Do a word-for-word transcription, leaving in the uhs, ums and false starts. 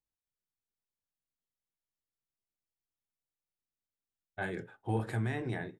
ايوه، هو كمان يعني